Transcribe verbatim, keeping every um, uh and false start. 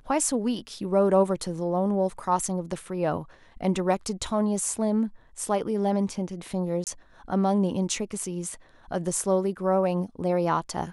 Twice a week he rode over to the Lone Wolf Crossing of the Frio and directed Tonia's slim, slightly lemon-tinted fingers among the intricacies of the slowly growing lariata.